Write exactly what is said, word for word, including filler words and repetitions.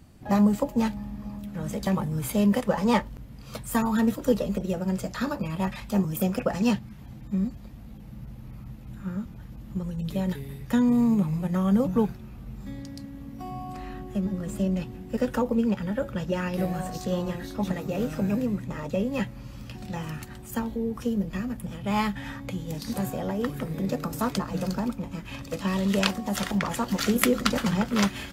ba mươi phút nha. Rồi sẽ cho mọi người xem kết quả nha. Sau hai mươi phút thư giãn thì bây giờ Vân Anh sẽ tháo mặt nạ ra cho mọi người xem kết quả nha. Ừ. Đó. Mọi người nhìn da nè, căng mọng và no nước luôn. Đây mọi người xem này, cái kết cấu của miếng nạ nó rất là dai luôn là sợi tre nha, không phải là giấy, không giống như mặt nạ giấy nha. Và sau khi mình tháo mặt nạ ra thì chúng ta sẽ lấy phần tinh chất còn sót lại trong cái mặt nạ để thoa lên da, chúng ta sẽ không bỏ sót một tí xíu tinh chất nào hết nha.